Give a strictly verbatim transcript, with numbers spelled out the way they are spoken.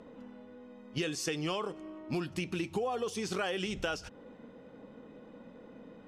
Y el Señor multiplicó a los israelitas